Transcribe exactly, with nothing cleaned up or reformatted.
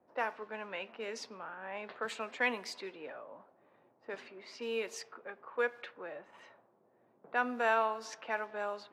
that we're going to make is my personal training studio. So if you see, it's equipped with dumbbells, kettlebells,